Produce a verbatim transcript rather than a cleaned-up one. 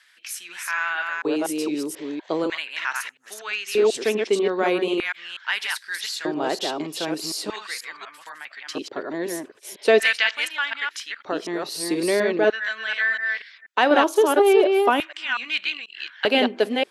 you have, or ways to eliminate passive voice, or strengthen your writing. I just grew so much, and so I'm so grateful for my critique partners. So I would say definitely find critique partners sooner rather than later. I would also say find community. Again, the